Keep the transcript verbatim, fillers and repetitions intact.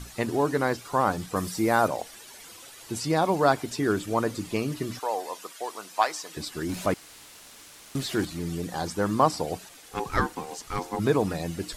and organized crime from Seattle. The Seattle racketeers wanted to gain control of the Portland vice industry by using the Teamsters Union as their muscle, and Airbuds as the middleman between